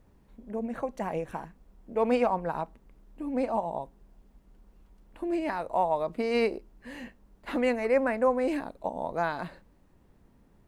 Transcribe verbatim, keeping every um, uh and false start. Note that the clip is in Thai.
โดมไม่เข้าใจค่ะโดมไม่ยอมรับโดมไม่ออกโดมไม่อยากออกอะพี่ทำยังไงได้ไหมโดมไม่อยากออกอะ